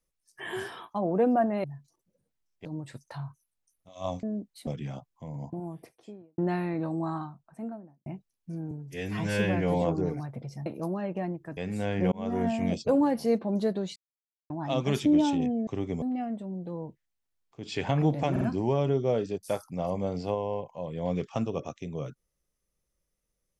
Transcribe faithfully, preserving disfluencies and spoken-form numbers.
아, 오랜만에 너무 좋다. 아, 음, 진- 말이야. 어. 어, 특히 옛날 영화 생각나네. 음, 다시 옛날 봐도 좋은 영화들, 영화들이잖아. 영화 얘기하니까 옛날 영화들 옛날 중에서, 영화지 범죄도시 영화 아, 아닌가? 그렇지, 그렇지. 십 년, 그러게 말, 십 년 정도 그렇지. 안 한국판 됐나? 누아르가 이제 딱 나오면서 어, 영화계 판도가 바뀐 것 같아.